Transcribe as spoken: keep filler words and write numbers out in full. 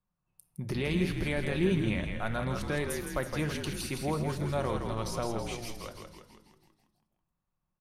Для их преодоления она нуждается в поддержке всего международного сообщества.